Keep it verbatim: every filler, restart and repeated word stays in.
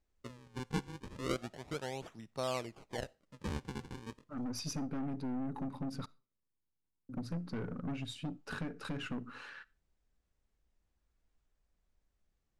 euh, des conférences où il parle, et cetera. Ah, bah, si ça me permet de mieux comprendre certains concepts, euh, moi je suis très très chaud.